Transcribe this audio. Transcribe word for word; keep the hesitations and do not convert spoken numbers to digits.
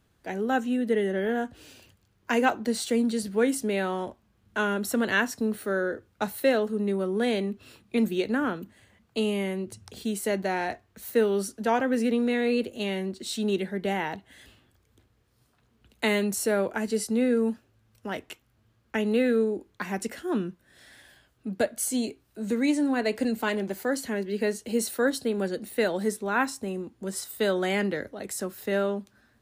I love you, da da da da. I got the strangest voicemail, um, someone asking for a Phil who knew a Lynn in Vietnam. And he said that Phil's daughter was getting married and she needed her dad. And so I just knew, like, I knew I had to come. But see, the reason why they couldn't find him the first time is because his first name wasn't Phil. His last name was Philander. Like, so Phil